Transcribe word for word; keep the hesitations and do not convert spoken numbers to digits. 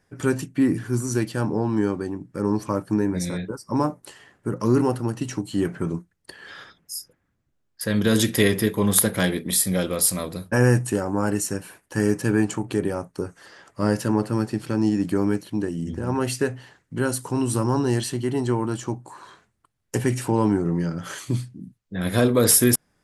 pratik bir hızlı zekam olmuyor benim. Ben onun farkındayım mesela Evet. biraz. Ama böyle ağır matematiği çok iyi yapıyordum. Sen birazcık T Y T konusunda kaybetmişsin galiba sınavda. Evet ya, maalesef. T Y T beni çok geriye attı. A Y T matematik falan iyiydi. Geometrim de Hı iyiydi. hı. Ama işte biraz konu zamanla yarışa gelince orada çok efektif olamıyorum ya. Yani galiba stres